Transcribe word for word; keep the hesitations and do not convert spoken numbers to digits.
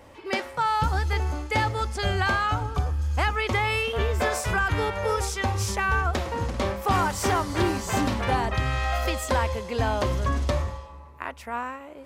Me for the devil to love. Every day's a struggle, push and shove. For some reason that fits like a glove. I tried.